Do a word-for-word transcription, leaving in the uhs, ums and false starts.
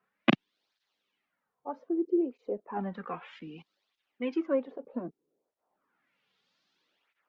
Os fyddi di eisiau paned o goffi, wnei di ddweud wrth y plant.